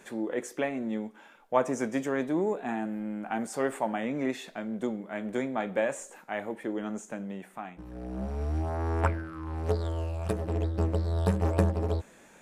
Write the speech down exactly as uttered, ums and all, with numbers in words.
to explain you what is a didgeridoo, and I'm sorry for my English, I'm, do, I'm doing my best. I hope you will understand me fine.